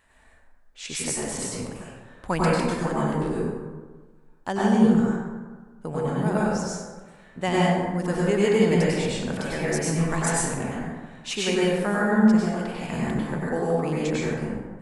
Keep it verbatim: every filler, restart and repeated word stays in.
she said distinctly, pointing to the one in blue. Alima, the woman rose. Then, with a vivid imitation of Terry's impressive manner, she laid firm, delicate hand on her gold-ringed turban.